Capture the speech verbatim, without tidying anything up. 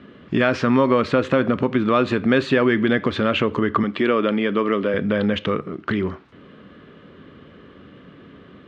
Ja sam mogao sad staviti na popis dvadeset Mesija, uvijek bi neko se našao ko bi komentirao da nije dobro ili da je, da je nešto krivo.